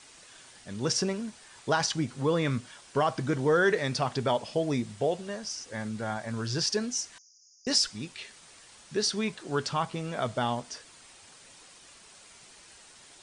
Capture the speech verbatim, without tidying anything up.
and listening. Last week, William brought the good word and talked about holy boldness and uh, and resistance. This week, this week we're talking about